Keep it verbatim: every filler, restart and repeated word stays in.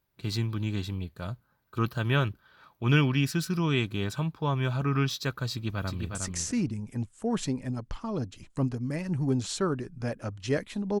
계신 분이 계십니까? 그렇다면 오늘 우리 스스로에게 선포하며 하루를 시작하시기 바랍니다. Succeeding in forcing an apology from the man who inserted that objectionable